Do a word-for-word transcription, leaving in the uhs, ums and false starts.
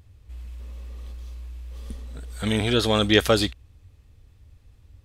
I mean, who doesn't want to be a fuzzy